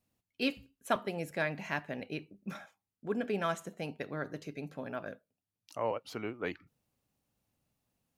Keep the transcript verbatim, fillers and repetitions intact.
if something is going to happen, it wouldn't it be nice to think that we're at the tipping point of it? Oh, absolutely.